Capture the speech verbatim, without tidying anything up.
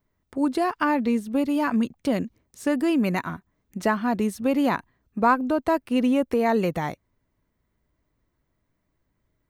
ᱯᱩᱡᱟ ᱟᱨ ᱨᱤᱥᱵᱷᱮ ᱨᱮᱭᱟᱜ ᱢᱤᱫᱴᱟᱝ ᱥᱟᱹᱜᱟᱹᱭ ᱢᱮᱱᱟᱜᱼᱟ, ᱡᱟᱦᱟᱸ ᱨᱤᱥᱵᱷᱮ ᱨᱮᱭᱟᱜ ᱵᱟᱜᱫᱚᱛᱟ ᱠᱤᱨᱭᱟᱹ ᱛᱮᱭᱟᱨ ᱞᱮᱫᱟᱭ ᱾